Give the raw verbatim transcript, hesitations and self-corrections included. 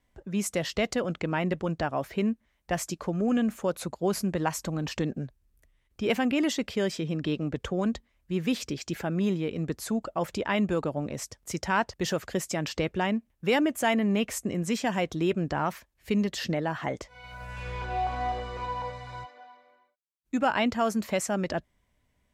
wies der Städte- und Gemeindebund darauf hin, dass die Kommunen vor zu großen Belastungen stünden. Die evangelische Kirche hingegen betont, wie wichtig die Familie in Bezug auf die Einbürgerung ist. Zitat Bischof Christian Stäblein: Wer mit seinen Nächsten in Sicherheit leben darf, findet schneller Halt. Über tausend Fässer mit